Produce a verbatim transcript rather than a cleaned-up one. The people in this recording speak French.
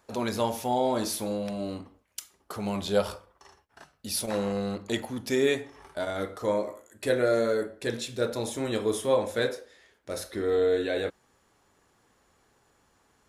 Dont les enfants, ils sont, comment dire, ils sont écoutés, euh, quand, quel, euh, quel type d'attention ils reçoivent en fait, parce que il y a, il y a